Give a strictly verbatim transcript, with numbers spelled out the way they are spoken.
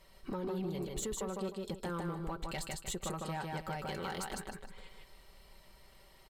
Mä oon ihminen ja psykologi ja tää on mun podcast Psykologia ja kaikenlaista.